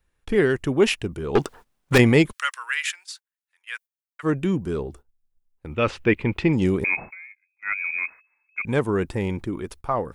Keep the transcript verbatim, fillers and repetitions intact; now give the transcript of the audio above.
appear to wish to build, they make preparations, and yet never do build, and thus they continue in never attain to its power.